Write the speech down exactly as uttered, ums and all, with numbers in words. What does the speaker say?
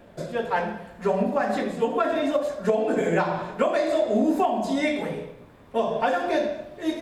就谈融贯性，融贯性意思说融合啦，融合意思说无缝接轨哦，好像跟一